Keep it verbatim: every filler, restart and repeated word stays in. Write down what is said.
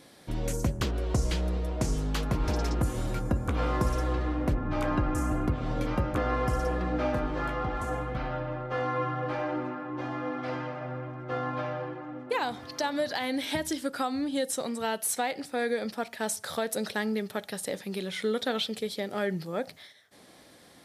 Damit ein herzlich willkommen hier zu unserer zweiten Folge im Podcast Kreuz und Klang, dem Podcast der Evangelisch-Lutherischen Kirche in Oldenburg.